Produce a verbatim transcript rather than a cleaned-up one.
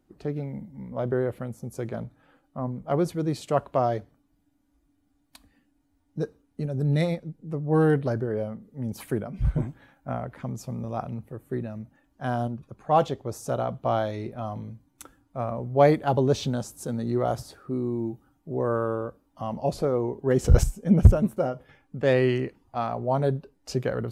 taking Liberia, for instance, again, um, I was really struck by the, you know, the name, the word Liberia means freedom, mm-hmm. uh, comes from the Latin for freedom. And the project was set up by um, uh, white abolitionists in the U S who were um, also racist in the sense that they uh, wanted to get rid of